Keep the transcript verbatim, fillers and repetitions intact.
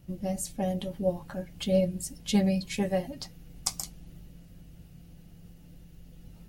best friend of Walker, James "Jimmy" Trivette.